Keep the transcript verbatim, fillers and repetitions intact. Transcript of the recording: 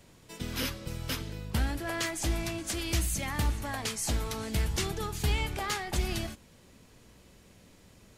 Quando a gente se apaixona, tudo fica